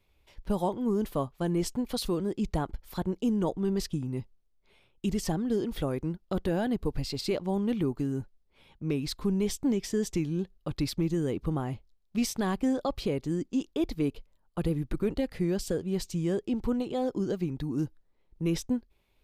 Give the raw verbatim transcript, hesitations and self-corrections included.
Perronen udenfor var næsten forsvundet i damp fra den enorme maskine. I det samme lød en fløjten, og dørene på passagervognene lukkede. Mace kunne næsten ikke sidde stille, og det smittede af på mig. Vi snakkede og pjattede i et væk, og da vi begyndte at køre, sad vi og stirrede imponeret ud af vinduet. Næsten